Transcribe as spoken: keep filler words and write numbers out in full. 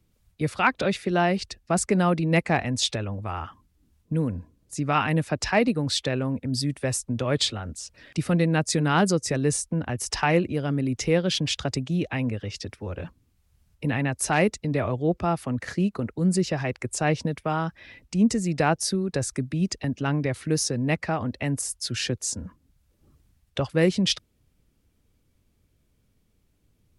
Ihr fragt euch vielleicht, was genau die Neckarenzstellung war. Nun, sie war eine Verteidigungsstellung im Südwesten Deutschlands, die von den Nationalsozialisten als Teil ihrer militärischen Strategie eingerichtet wurde. In einer Zeit, in der Europa von Krieg und Unsicherheit gezeichnet war, diente sie dazu, das Gebiet entlang der Flüsse Neckar und Enz zu schützen. Doch welchen